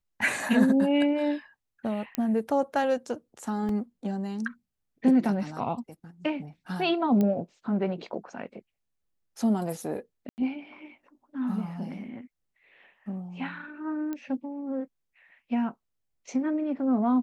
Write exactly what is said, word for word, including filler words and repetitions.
へえ。そう、なんでトータルちょさん、よねん住んでたんですか？って感じですね。え、はい、で、今もう完全に帰国されて。そうなんです。えー、そうなんですね。はい、いやー、すごい。いや、ちなみにそのワー